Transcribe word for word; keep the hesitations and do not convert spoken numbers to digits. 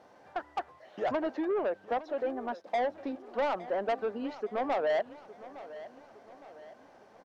Ja. Maar natuurlijk, dat soort dingen moest altijd branden. En dat bewijst het nog maar weer.